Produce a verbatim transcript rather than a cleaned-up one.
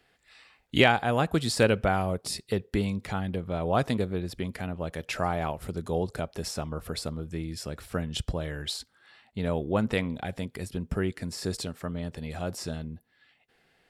Yeah, I like what you said about it being kind of, uh, well, I think of it as being kind of like a tryout for the Gold Cup this summer for some of these like fringe players. You know, one thing I think has been pretty consistent from Anthony Hudson